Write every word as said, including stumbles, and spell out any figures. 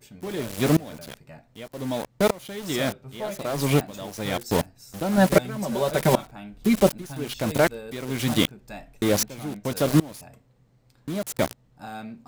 Более в Вермонте. Я подумал, хорошая идея. Я сразу же подал заявку. Данная программа была такова. Ты подписываешь контракт в первый же день. Я скажу хоть одно. Немецком.